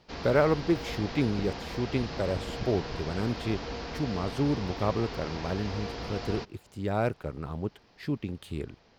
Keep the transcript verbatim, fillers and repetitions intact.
Paralympic shooting, یتھ shooting پیرا support تہِ وَنان چھِ، چھُ معذور مُقابلہٕ کرن والٮ۪ن ہٕنٛدِ خٲطرٕ اختیار کرنہٕ آمُت شوٹنگ کھیل۔